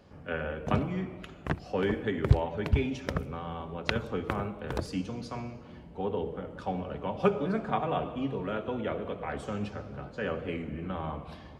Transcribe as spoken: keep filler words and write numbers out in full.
誒、呃，等於去譬如話去機場啊，或者去翻誒、呃、市中心嗰度購物嚟講，佢本身卡克拿呢度咧都有一個大商場㗎，即係有戲院啊，